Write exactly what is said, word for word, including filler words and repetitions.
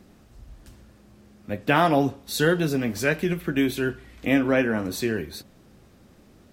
McDonald served as an executive producer and writer on the series.